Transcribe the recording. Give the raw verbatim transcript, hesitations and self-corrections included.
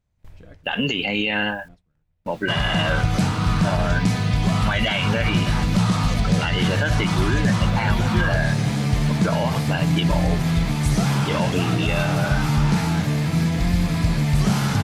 Đánh thì hay uh, một là uh, ngoài đàn ra thì còn lại thì sở thích thì chủ yếu là thể thao cũng như là tốc độ hoặc là chạy bộ. Chạy bộ thì uh,